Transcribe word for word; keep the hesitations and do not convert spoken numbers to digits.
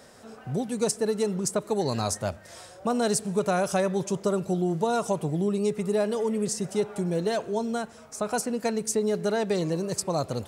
Бұл түгестереден бұстапқа болан азды. Манна республикатағы қая бұлчуттарын клуба Хотугулулинге федеральный университет түмелі онна сақасының коллекционердері бәйлерін экспонатырын